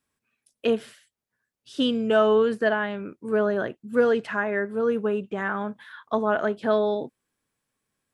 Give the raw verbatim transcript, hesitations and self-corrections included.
if he knows that I'm really, like, really tired, really weighed down, a lot like, he'll